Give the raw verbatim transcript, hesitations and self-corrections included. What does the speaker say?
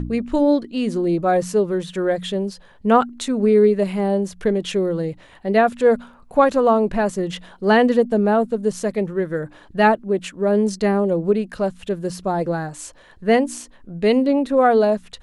We pulled easily by Silver's directions, not to weary the hands prematurely, and after quite a long passage, landed at the mouth of the second river, that which runs down a woody cleft of the spyglass. Thence, bending to our left,